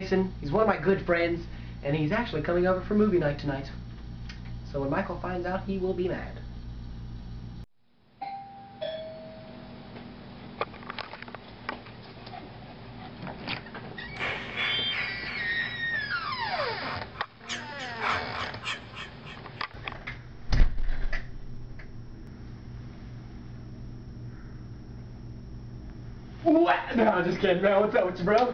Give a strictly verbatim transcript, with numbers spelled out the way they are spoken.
He's one of my good friends, and he's actually coming over for movie night tonight. So when Michael finds out, he will be mad. What? No, I'm just kidding, man. What's up with you, bro?